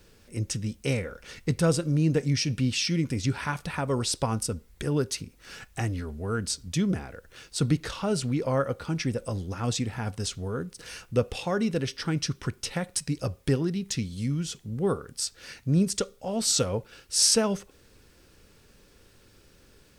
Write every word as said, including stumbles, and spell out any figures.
into the air. It doesn't mean that you should be shooting things. You have to have a responsibility, and your words do matter. So because we are a country that allows you to have this words, the party that is trying to protect the ability to use words needs to also self